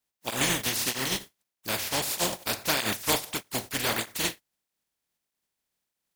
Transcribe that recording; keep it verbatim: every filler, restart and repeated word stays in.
En une décennie, la chanson atteint une forte popularité.